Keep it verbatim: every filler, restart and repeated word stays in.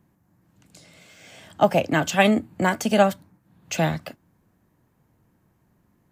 Okay, now try not to get off track.